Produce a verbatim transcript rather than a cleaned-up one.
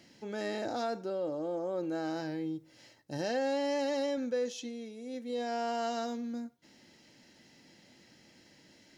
מאדוני הם בשביים.